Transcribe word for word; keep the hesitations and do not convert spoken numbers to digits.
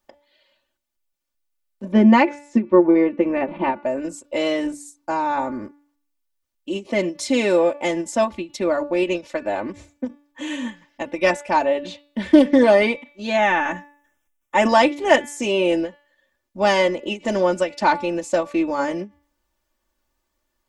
The next super weird thing that happens is um, Ethan too and Sophie too are waiting for them at the guest cottage, right? Yeah. I liked that scene when Ethan one's like talking to Sophie one.